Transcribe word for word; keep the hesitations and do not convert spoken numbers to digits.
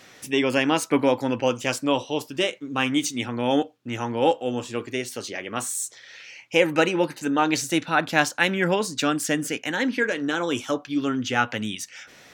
でございます。僕はこのポッドキャストのホストで毎日日本語を日本語を面白くて差し上げます。Hey everybody, welcome to the Manga Sensei podcast. I'm your host, John Sensei, and I'm here to not only help you learn Japanese,